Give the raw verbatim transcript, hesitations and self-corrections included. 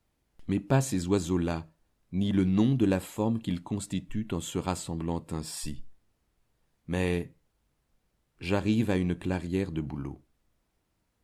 mais pas ces oiseaux-là, ni le nom de la forme qu'ils constituent en se rassemblant ainsi. Mais j'arrive à une clairière de bouleaux.